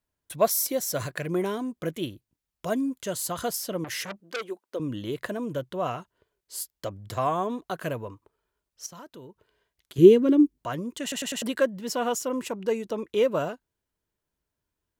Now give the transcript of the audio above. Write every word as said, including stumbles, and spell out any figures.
स्वस्य सहकर्मिणां प्रति पञ्चसहस्रं शब्दयुक्तं लेखनं दत्त्वा स्तब्धाम् अकरवम्। सा तु केवलं पञ्चाशदधिकद्विसहस्रं शब्दयुतम् एव।